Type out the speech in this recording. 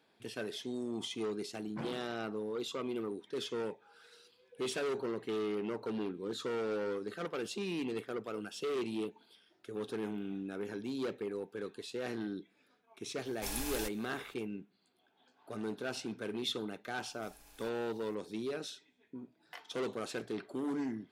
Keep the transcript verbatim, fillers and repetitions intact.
te sale sucio, desalineado, eso a mí no me gusta, eso es algo con lo que no comulgo, eso dejarlo para el cine, dejarlo para una serie, que vos tenés una vez al día, pero, pero que seas el, que seas la guía, la imagen, cuando entras sin permiso a una casa todos los días, solo por hacerte el cool,